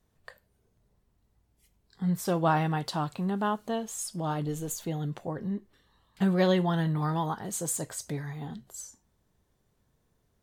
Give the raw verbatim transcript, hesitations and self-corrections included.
And so why am I talking about this? Why does this feel important? I really want to normalize this experience.